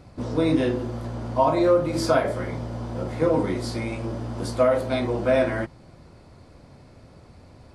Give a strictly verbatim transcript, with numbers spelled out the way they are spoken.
Completed audio deciphering of Hillary singing the Star Spangled Banner.